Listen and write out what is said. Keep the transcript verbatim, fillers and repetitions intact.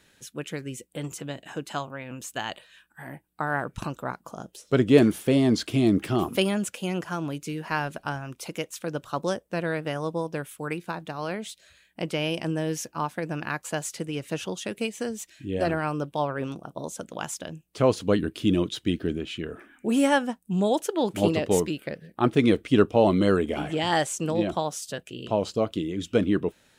which are these intimate hotel rooms that are, are our punk rock clubs. But again, fans can come. Fans can come. We do have um, tickets for the public that are available. They're forty-five dollars a day, and those offer them access to the official showcases yeah. that are on the ballroom levels at the West End. Tell us about your keynote speaker this year. We have multiple, multiple keynote speakers. I'm thinking of Peter, Paul, and Mary guy. Yes, Noel yeah. Paul Stuckey. Paul Stuckey, who's been here before.